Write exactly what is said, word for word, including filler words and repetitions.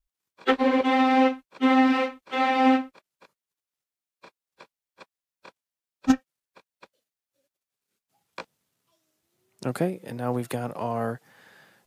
Okay, and now we've got our